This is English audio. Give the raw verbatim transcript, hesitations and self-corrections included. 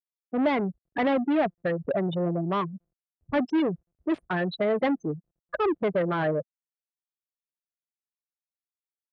And then an idea occurred to M J and their mom. Adieu, this armchair is empty. Come hither, Mario.